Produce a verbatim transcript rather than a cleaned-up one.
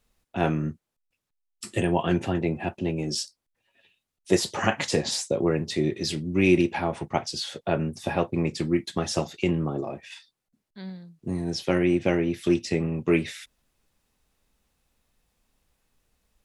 um, you know, what I'm finding happening is this practice that we're into is a really powerful practice for, um, for helping me to root myself in my life. Mm. You know, there's very, very fleeting, brief